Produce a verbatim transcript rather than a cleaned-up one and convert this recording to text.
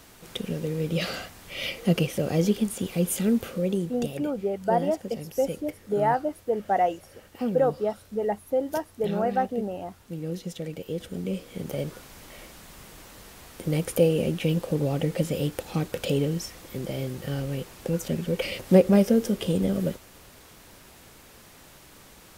to another video. Okay, so as you can see, I sound pretty dead. Incluye varias well, especies de aves del paraíso, propias de las selvas de Nueva Guinea. My nose just started to itch one day, and then the next day I drank cold water because I ate hot potatoes, and then uh, my throat started to hurt. My, my throat's okay now, but